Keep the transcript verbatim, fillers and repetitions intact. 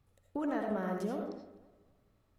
Un armadio.